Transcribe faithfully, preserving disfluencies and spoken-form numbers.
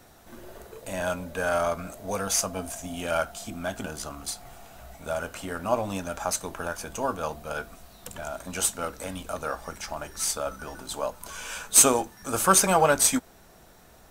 and um, what are some of the uh, key mechanisms that appear not only in the Pascal protected door build, but uh, in just about any other Hoiktronics uh, build as well. So the first thing I wanted to